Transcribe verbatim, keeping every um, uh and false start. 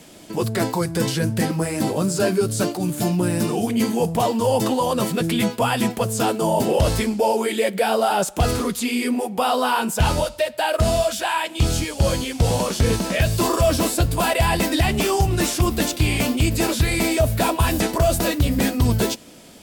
Вот какой-то джентльмен, он зовется Кунг-фу-мен. У него полно клонов, наклепали пацанов. Вот имбовый Леголас, подкрути ему баланс. А вот эта рожа ничего не может. Эту рожу сотворяли для неумной шуточки. Не держи ее в команде просто ни минуточки.